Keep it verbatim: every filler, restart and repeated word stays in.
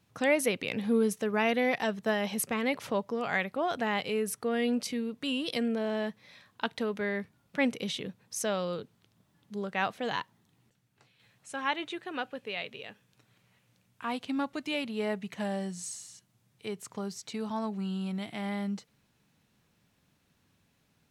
Clara Zapian, who is the writer of the Hispanic folklore article that is going to be in the October print issue. So look out for that. So how did you come up with the idea? I came up with the idea because it's close to Halloween, and